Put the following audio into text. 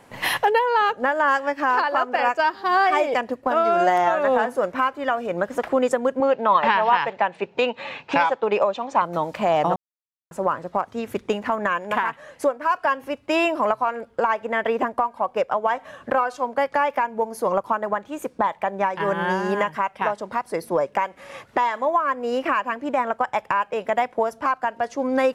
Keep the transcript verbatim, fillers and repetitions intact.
น่ารักน่ารักไหมคะความรักจะให้ให้กันทุกวันอยู่แล้วนะคะส่วนภาพที่เราเห็นเมื่อสักครู่นี้จะมืดๆหน่อยเพราะว่าเป็นการฟิตติ้งที่สตูดิโอช่องสามหนองแขมสว่างเฉพาะที่ฟิตติ้งเท่านั้นนะคะส่วนภาพการฟิตติ้งของละครลายกินนารีทางกองขอเก็บเอาไว้รอชมใกล้ๆการบวงสรวงละครในวันที่สิบแปดกันยายนนี้นะคะรอชมภาพสวยๆกันแต่เมื่อวานนี้ค่ะทั้งพี่แดงแล้วก็แอคอาร์ตเองก็ได้โพสต์ภาพการประชุมใน